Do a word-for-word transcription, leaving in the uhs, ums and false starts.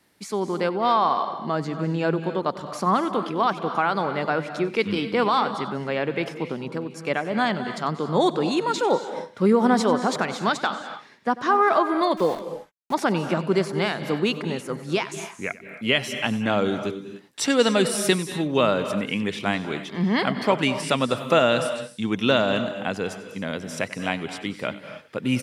エピソードでは、まあ、自分にやることがたくさんあるときは人からのお願いを引き受けていては自分がやるべきことに手をつけられないのでちゃんとノーと言いましょうというお話を確かにしました。 The power of no とまさに逆ですね。 The weakness of yes. Yeah. Yes and no, the two are the most simple words in the English language, mm-hmm. and probably some of the first you would learn as a, you know, as a second language speaker. But these